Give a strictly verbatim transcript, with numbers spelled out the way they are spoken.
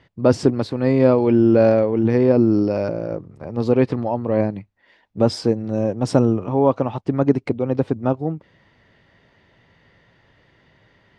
بس الماسونية وال... واللي هي ال... نظرية المؤامرة يعني. بس ان مثلا هو كانوا حاطين ماجد الكدواني ده في دماغهم.